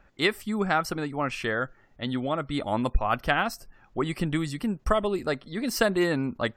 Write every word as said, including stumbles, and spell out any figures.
If you have something that you want to share and you want to be on the podcast, what you can do is you can probably like you can send in like